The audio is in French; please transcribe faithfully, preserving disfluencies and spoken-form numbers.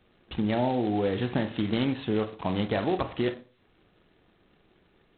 opinion ou euh, juste un feeling sur combien qu'elle vaut, parce que